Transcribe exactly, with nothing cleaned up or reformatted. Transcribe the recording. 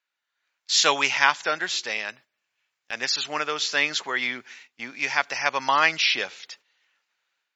So we have to understand, and this is one of those things where you, you, you have to have a mind shift.